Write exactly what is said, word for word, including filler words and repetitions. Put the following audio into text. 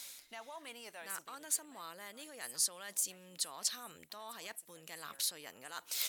嗱，安德森話咧，呢個人數咧佔咗差唔多係一半嘅納稅人㗎啦。